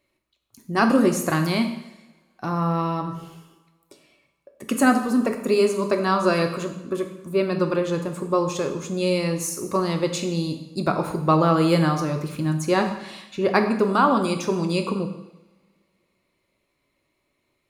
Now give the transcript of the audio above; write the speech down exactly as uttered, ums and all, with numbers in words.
Na druhej strane, uh, keď sa na to pozriem tak triezvo, tak naozaj akože, že vieme dobre, že ten futbal už, už nie je z úplne väčšiny iba o futbale, ale je naozaj o tých financiách. Čiže ak by to malo niečomu, niekomu